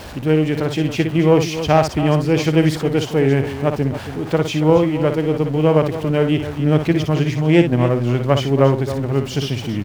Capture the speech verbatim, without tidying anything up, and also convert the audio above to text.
I tutaj ludzie tracili cierpliwość, czas, pieniądze, środowisko też tutaj na tym traciło i dlatego to budowa tych tuneli, no kiedyś marzyliśmy o jednym, ale że dwa się udało, to jest naprawdę przeszczęśliwie.